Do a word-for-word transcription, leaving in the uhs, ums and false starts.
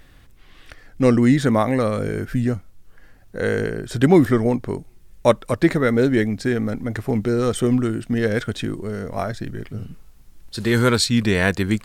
når Louise mangler øh, fire. Øh, så det må vi flytte rundt på. Og, og det kan være medvirkende til, at man, man kan få en bedre, sømløs, mere attraktiv øh, rejse i virkeligheden. Så det, jeg hører dig sige, det er, at det er vigtigt,